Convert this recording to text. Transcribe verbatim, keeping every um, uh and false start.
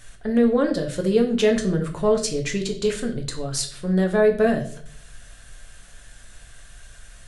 And no wonder, for the young gentlemen of quality are treated differently to us from their very birth.